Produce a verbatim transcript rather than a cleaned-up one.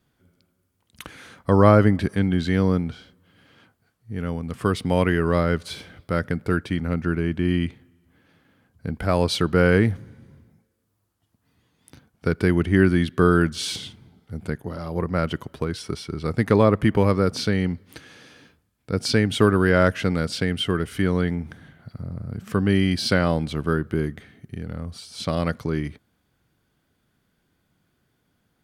arriving to, in New Zealand, you know, when the first Maori arrived back in thirteen hundred A D in Palliser Bay, that they would hear these birds and think, wow, what a magical place this is. I think a lot of people have that same that same sort of reaction, that same sort of feeling. Uh, for me, sounds are very big, you know, sonically.